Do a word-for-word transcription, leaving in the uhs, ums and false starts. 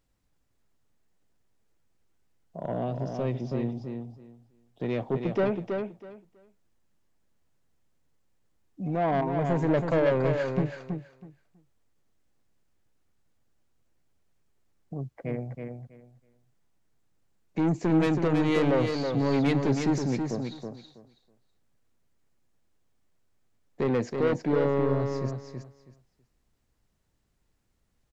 Oh, eso está difícil. ¿Sería Júpiter? No, no sé si la acabo de ver. Ok. ¿Qué instrumento mide los movimientos sísmicos? Telescopios.